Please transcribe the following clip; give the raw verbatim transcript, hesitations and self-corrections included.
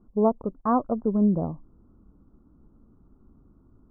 looked out of the window.